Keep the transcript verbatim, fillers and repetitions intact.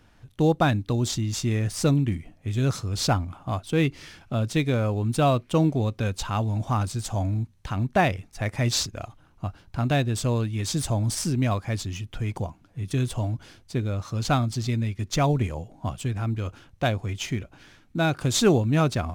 多半都是一些僧侣，也就是和尚啊。所以呃，这个我们知道中国的茶文化是从唐代才开始的啊。唐代的时候也是从寺庙开始去推广，也就是从这个和尚之间的一个交流啊，所以他们就带回去了。那可是我们要讲